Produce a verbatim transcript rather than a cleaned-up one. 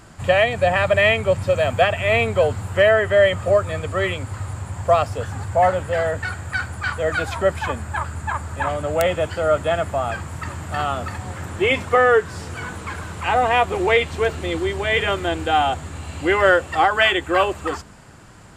Okay, they have an angle to them. That angle, very, very important in the breeding process. It's part of their their description, you know, in the way that they're identified. Um, these birds, I don't have the weights with me. We weighed them, and uh, we were our rate of growth was